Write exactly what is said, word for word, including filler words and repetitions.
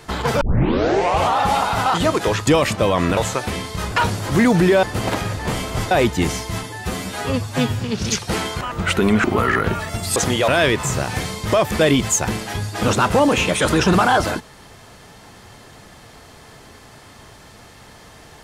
Я бы тоже. Все, что вам нравится. Влюбляйтесь. Что не мешает уважать. Посмеял. Нравится. Повторится. Нужна помощь? Я все слышу два раза.